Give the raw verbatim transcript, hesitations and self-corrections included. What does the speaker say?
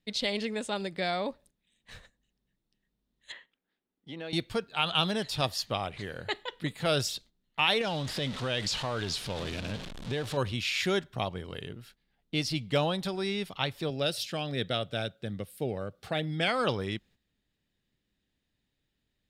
you changing this on the go? You know, you put, I'm, I'm in a tough spot here because I don't think Greg's heart is fully in it. Therefore, he should probably leave. Is he going to leave? I feel less strongly about that than before, primarily